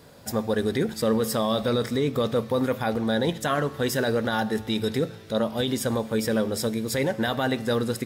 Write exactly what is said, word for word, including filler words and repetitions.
मा परेको थियो। सर्वोच्च अदालतले गत पन्ध्र फागुनमा नै चाँडो फैसला गर्न आदेश दिएको थियो, तर अहिलेसम्म फैसला हुन सकेको छैन। नाबालिग जबरजस्ती